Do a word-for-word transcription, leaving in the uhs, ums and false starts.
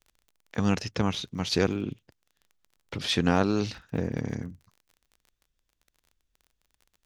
es un artista mar- marcial profesional. eh,